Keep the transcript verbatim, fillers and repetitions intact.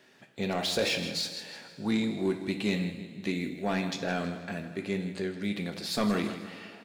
In our sessions, we would begin the wind down and begin the reading of the summary